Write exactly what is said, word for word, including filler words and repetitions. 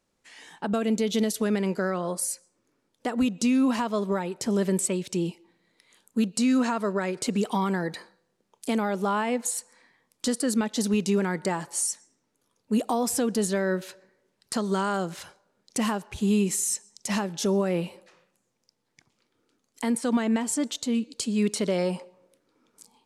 about Indigenous women and girls, that we do have a right to live in safety. We do have a right to be honored in our lives just as much as we do in our deaths. We also deserve to love, to have peace, to have joy. And so my message to, to you today